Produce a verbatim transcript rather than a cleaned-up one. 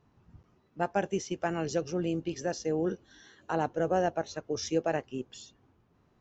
Va participar en els Jocs Olímpics de Seül a la prova de persecució per equips.